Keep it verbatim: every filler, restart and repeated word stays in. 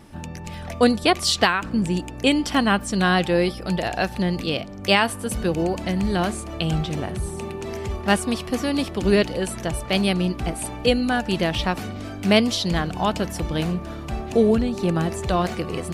Und jetzt starten sie international durch und eröffnen ihr erstes Büro in Los Angeles. Was mich persönlich berührt ist, dass Benjamin es immer wieder schafft, Menschen an Orte zu bringen, ohne jemals dort gewesen